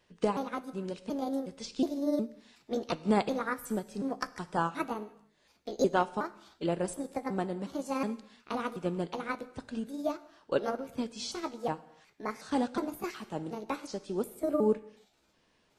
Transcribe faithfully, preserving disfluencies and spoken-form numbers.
ادعى العديد من الفنانين التشكيليين من أبناء العاصمة المؤقتة غدا، بالإضافة إلى الرسم تضمن المهرجان العديد من الألعاب التقليدية والموروثات الشعبية، ما خلق مساحة من البهجة والسرور